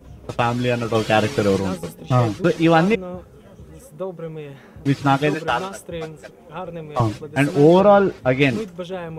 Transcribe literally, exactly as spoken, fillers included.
Family అన్నట్టు ఒక character ఎవరు ఉంటుంది. ఇవన్నీ నాకైతే అండ్ ఓవరాల్ అగైన్